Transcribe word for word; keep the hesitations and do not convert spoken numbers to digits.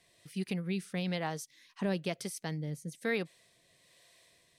If you can reframe it as, how do I get to spend this? It's very